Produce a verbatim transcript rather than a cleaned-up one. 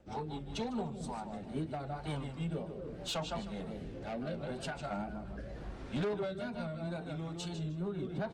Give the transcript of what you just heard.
ဘုန်းကြီးကျိုးလုံးစွာနဲ့ဒေတာတင်ပြီးတော့ရှောက်ရှောက်နေတယ်ဒါလည်းပဲချက်ခါဒီလိုပဲချက်ခါပြီးတော့ဒီလိုအခြေအနေမျိုးတွေ